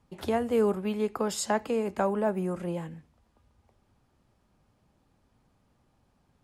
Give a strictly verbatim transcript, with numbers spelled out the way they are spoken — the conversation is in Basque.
Ekialde Hurbileko Sake Taula bihurrian.